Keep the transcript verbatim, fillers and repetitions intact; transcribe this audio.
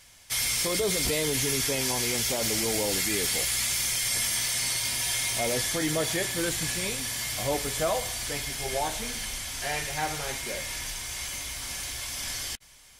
so it doesn't damage anything on the inside of the wheel well of the vehicle. Uh, that's pretty much it for this machine. I hope it's helped. Thank you for watching, and have a nice day.